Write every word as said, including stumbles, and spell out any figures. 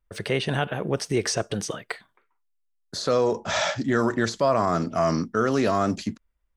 verification? How, what's the acceptance like? So you're you're spot on. Um, early on, people